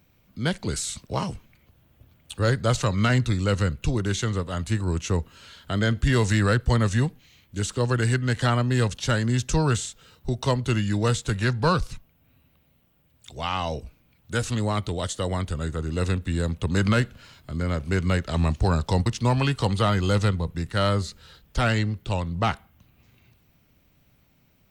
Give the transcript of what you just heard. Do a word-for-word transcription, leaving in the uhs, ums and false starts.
necklace. Wow. Right? That's from nine to eleven, two editions of Antique Roadshow. And then P O V, right? Point of view. Discover the hidden economy of Chinese tourists who come to the U S to give birth. Wow. Definitely want to watch that one tonight at eleven p.m. to midnight. And then at midnight, Amanpour and Company, which normally comes on eleven, but because time turned back,